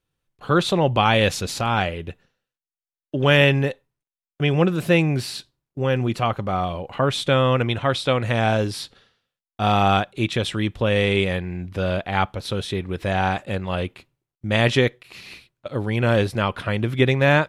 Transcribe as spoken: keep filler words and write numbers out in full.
personal bias aside, when, I mean, one of the things when we talk about Hearthstone, I mean, Hearthstone has uh, H S Replay and the app associated with that, and like Magic Arena is now kind of getting that.